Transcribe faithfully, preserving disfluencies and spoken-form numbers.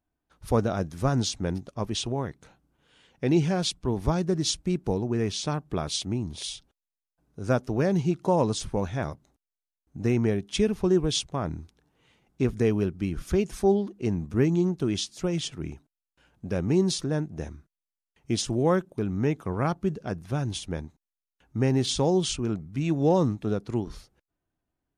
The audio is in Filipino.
for the advancement of His work, and He has provided His people with a surplus means, that when He calls for help, they may cheerfully respond, if they will be faithful in bringing to His treasury the means lent them. His work will make rapid advancement. Many souls will be won to the truth,